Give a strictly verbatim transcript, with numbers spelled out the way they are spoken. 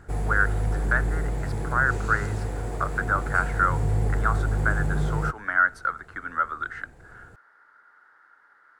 where he defended his prior praise of Fidel Castro, and he also defended the social merits of the Cuban Revolution.